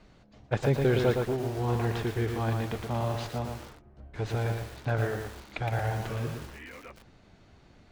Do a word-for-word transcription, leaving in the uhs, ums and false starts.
I think there's like one or two people I need to follow still, because I never got around to it.